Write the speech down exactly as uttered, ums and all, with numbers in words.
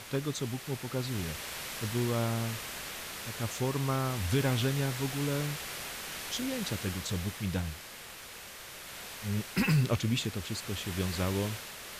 tego, co Bóg mu pokazuje. To była taka forma wyrażenia w ogóle przyjęcia tego, co Bóg mi daje. Oczywiście to wszystko się wiązało